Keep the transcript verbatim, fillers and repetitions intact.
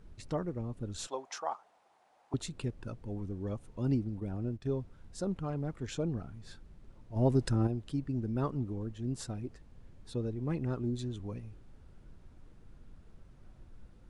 He started off at a slow trot, which he kept up over the rough, uneven ground until sometime after sunrise, all the time keeping the mountain gorge in sight so that he might not lose his way.